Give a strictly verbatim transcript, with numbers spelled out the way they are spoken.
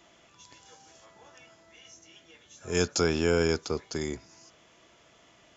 это я это ты